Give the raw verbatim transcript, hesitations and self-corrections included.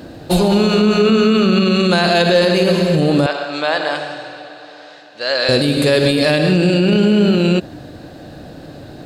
ثم أبلغه مأمنه ذلك بأن